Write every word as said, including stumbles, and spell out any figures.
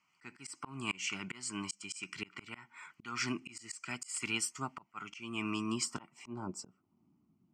как исполняющий обязанности секретаря, должен изыскать средства по поручению министра финансов.